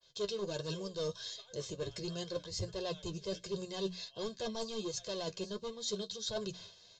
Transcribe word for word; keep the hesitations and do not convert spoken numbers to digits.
cualquier lugar del mundo. El cibercrimen representa la actividad criminal a un tamaño y escala que no vemos en otros ámbitos